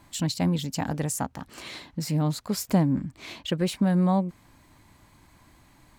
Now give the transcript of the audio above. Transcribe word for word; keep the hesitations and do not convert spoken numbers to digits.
okolicznościami życia adresata. W związku z tym, żebyśmy mogli